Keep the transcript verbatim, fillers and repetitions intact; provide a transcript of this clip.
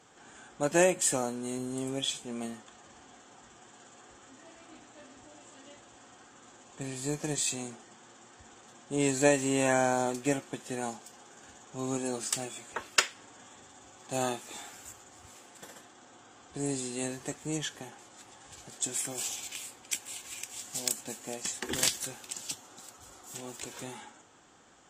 Мотовик села, не, не обращайте внимания. Президент России. И сзади я герб потерял. Вывалился нафиг. Так. Президент, это книжка от часов. Вот такая ситуация. Вот такая.